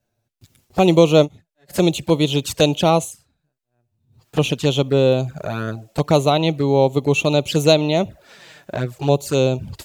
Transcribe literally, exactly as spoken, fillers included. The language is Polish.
Panie Boże, chcemy Ci powierzyć ten czas. Proszę Cię, żeby to kazanie było wygłoszone przeze mnie w mocy